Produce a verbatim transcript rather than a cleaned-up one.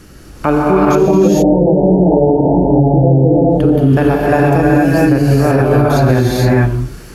Alguns tota la plata administrativa de la Rússia.